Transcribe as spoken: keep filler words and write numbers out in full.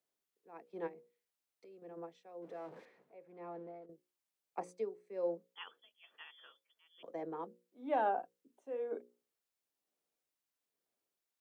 like, you know, demon on my shoulder every now and then. I still feel what their mum. Yeah, so